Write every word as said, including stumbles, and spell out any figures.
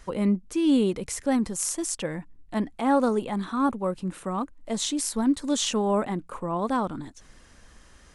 "Indeed," exclaimed his sister, an elderly and hard-working frog, as she swam to the shore and crawled out on it.